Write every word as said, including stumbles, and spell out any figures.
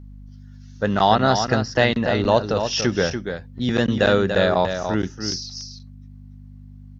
Bananas, Bananas contain, contain a lot, a lot of sugar, sugar even, even though they are fruits. fruits.